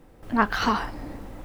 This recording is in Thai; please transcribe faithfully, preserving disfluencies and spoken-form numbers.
รักค่ะ